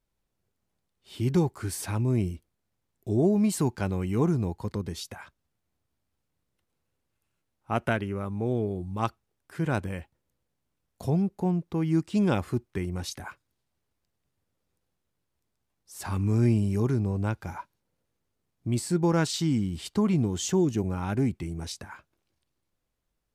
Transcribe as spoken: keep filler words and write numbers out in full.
ひどく寒い大晦日の夜のことでした。あたりはもう真っ暗で、こんこんと雪が降っていました。寒い夜の中、みすぼらしい一人の少女が歩いていました。